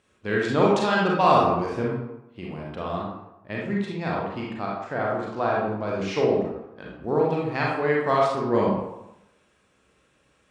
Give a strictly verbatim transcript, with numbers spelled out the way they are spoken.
"There's no time to bother with him," he went on, and reaching out, he caught Travers Gladwin by the shoulder and whirled him halfway across the room.